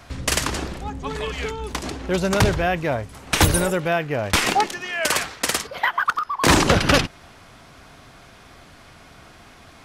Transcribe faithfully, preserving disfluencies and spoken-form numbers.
There's another bad guy. There's another bad guy. Into the area.